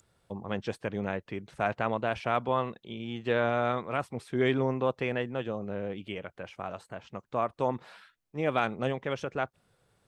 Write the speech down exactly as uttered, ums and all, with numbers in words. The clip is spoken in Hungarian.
a Manchester United feltámadásában, így Rasmus Højlundot én egy nagyon ígéretes választásnak tartom. Nyilván nagyon keveset lát